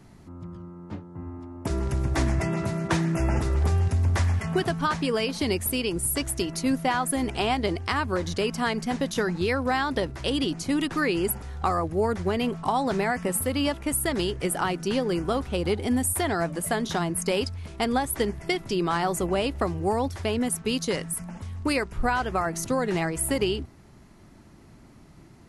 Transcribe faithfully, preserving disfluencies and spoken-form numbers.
With a population exceeding sixty-two thousand and an average daytime temperature year-round of eighty-two degrees, our award-winning All-America city of Kissimmee is ideally located in the center of the Sunshine State and less than fifty miles away from world-famous beaches. We are proud of our extraordinary city.